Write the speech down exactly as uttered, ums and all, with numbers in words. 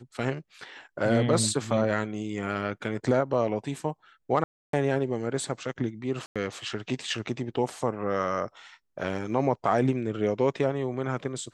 فاهم؟ آه بس امم فيعني آه كانت لعبة لطيفة، وأنا يعني يعني بمارسها بشكل كبير في في شركتي. شركتي بتوفر آه آه نمط عالي من الرياضات يعني، ومنها تنس